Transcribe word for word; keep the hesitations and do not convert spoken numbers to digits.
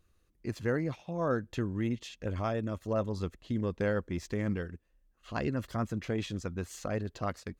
it's very hard to reach at high enough levels of chemotherapy standard, high enough concentrations of this cytotoxic